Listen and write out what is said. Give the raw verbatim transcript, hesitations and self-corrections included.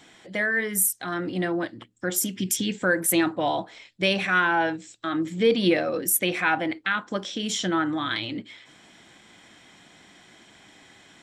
There is, um, you know, for C P T, for example, they have um, videos, they have an application online.